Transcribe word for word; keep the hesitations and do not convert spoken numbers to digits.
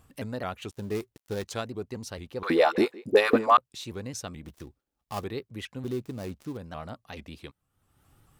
എന്ന രാക്ഷസന്റെ സ്വേച്ഛാധിപത്യം സഹിക്കവയ്യാതെ ദേവന്മാർ ശിവനെ സമീപിച്ചു, അവരെ വിഷ്ണുവിലേക്ക് നയിച്ചുവെന്നാണ് ഐതിഹ്യം.